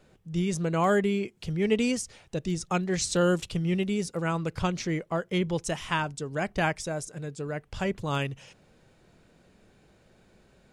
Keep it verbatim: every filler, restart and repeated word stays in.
these minority communities, that these underserved communities around the country are able to have direct access and a direct pipeline